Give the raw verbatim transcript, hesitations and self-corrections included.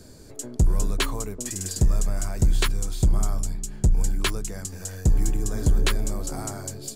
Roll a quarter piece, loving how you still smiling when you look at me. Beauty lays within those eyes.